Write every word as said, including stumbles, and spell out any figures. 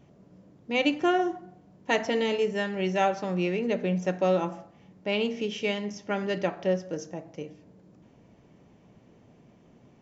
medical paternalism results from viewing the principle of beneficence from the doctor's perspective